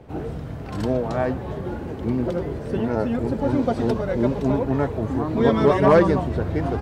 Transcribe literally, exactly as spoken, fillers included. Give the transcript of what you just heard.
No hay un, señor, una, señor, ¿se puede un pasito para acá, por favor? Una confusión, no, no hay en sus agendas.